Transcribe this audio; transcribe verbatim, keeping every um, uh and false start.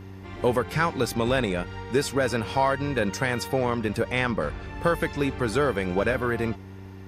Over countless millennia, this resin hardened and transformed into amber, perfectly preserving whatever it encountered.